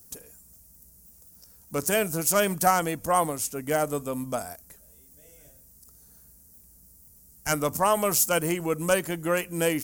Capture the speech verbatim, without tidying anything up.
But then at the same time, he promised to gather them back. Amen. And the promise that he would make a great nation